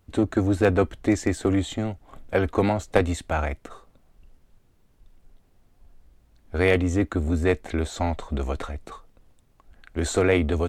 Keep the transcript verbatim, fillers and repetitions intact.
Plutôt que vous adoptez ces solutions, elles commencent à disparaître. Réalisez que vous êtes le centre de votre être, le soleil de votre